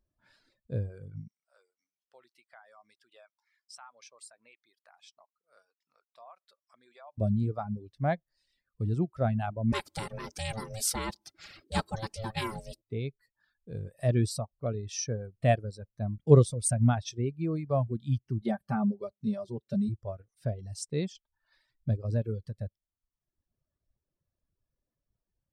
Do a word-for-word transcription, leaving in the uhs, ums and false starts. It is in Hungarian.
ö, ö, politikája, amit ugye számos ország népírtásnak ö, tart, ami ugye abban nyilvánult meg, hogy az Ukrajnában megtermelt élelmiszert gyakorlatilag elvitték ö, erőszakkal és ö, tervezetten Oroszország más régióiban, hogy így tudják támogatni az ottani iparfejlesztést, meg az erőltetett